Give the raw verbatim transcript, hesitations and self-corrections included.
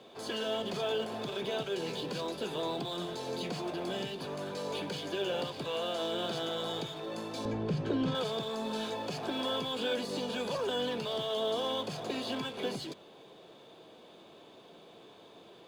C'est l'heure du bal, regarde-les qui dansent devant moi, qui bout de mes doigts, pupilles de leurs bras. Non, maman j'hallucine, je vois les morts, et je me précipite.